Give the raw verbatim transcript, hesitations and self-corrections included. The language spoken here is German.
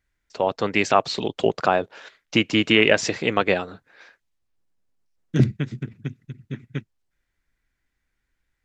Torte und die ist absolut totgeil. Die, die, die esse ich immer gerne.